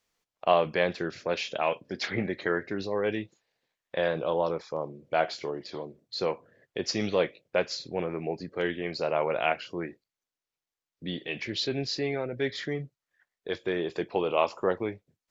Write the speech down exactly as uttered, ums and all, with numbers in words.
uh, banter fleshed out between the characters already, and a lot of um, backstory to them. So it seems like that's one of the multiplayer games that I would actually be interested in seeing on a big screen if they if they pulled it off correctly.